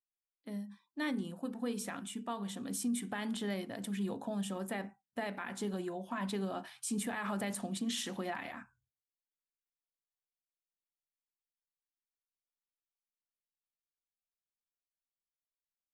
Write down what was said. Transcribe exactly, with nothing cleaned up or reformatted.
嗯，那你会不会想去报个什么兴趣班之类的？就是有空的时候再再把这个油画这个兴趣爱好再重新拾回来呀？